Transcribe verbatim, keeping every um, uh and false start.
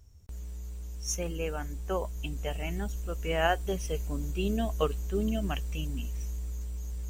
Se levantó en terrenos propiedad de Secundino Ortuño Martínez.